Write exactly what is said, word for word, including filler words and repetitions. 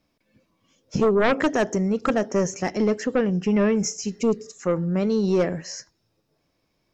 He worked at the Nikola Tesla Electrical Engineering Institute for many years.